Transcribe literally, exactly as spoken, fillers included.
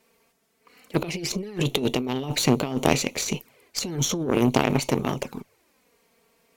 joka siis nöyrtyy tämän lapsen kaltaiseksi, se on suurin taivasten valtakunta.